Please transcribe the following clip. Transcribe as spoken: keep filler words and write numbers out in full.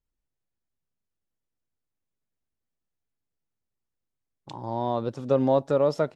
اه، بتفضل موطي راسك